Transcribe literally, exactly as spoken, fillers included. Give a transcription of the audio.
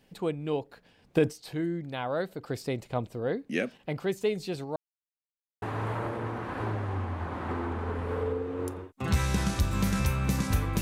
to a nook that's too narrow for Christine to come through. Yep. And Christine's just right.